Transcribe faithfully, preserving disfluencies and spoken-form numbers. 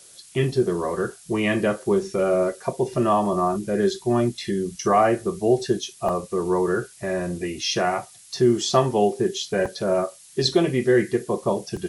into the rotor, we end up with a couple phenomenon that is going to drive the voltage of the rotor and the shaft to some voltage that uh, is going to be very difficult to